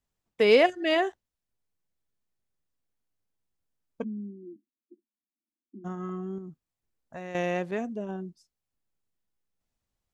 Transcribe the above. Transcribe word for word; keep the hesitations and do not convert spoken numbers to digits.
ter, né? Hum. Ah, é verdade.